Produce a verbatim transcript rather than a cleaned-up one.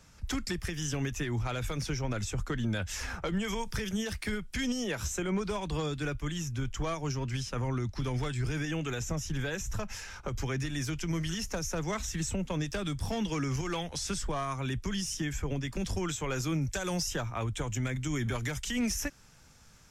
Toutes les prévisions météo à la fin de ce journal sur Colline. Mieux vaut prévenir que punir. C'est le mot d'ordre de la police de Thouars aujourd'hui, avant le coup d'envoi du réveillon de la Saint-Sylvestre. Pour aider les automobilistes à savoir s'ils sont en état de prendre le volant ce soir, les policiers feront des contrôles sur la zone Talancia, à hauteur du McDo et Burger King.